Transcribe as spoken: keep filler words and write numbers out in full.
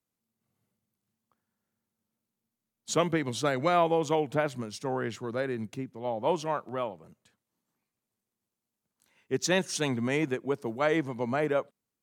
Some people say, well, those Old Testament stories where they didn't keep the law, those aren't relevant. It's interesting to me that with the wave of a made-up